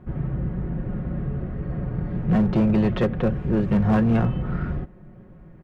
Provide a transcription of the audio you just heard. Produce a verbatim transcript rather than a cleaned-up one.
ninety angular tractor used in hernia.